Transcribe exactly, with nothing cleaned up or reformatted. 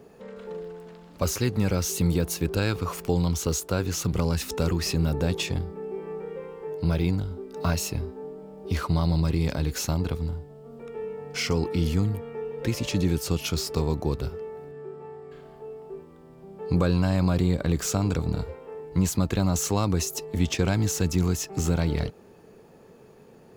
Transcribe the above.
Последний раз семья Цветаевых в полном составе собралась в Тарусе на даче. Марина, Ася, их мама Мария Александровна. Шел июнь тысяча девятьсот шестого года. Больная Мария Александровна, несмотря на слабость, вечерами садилась за рояль.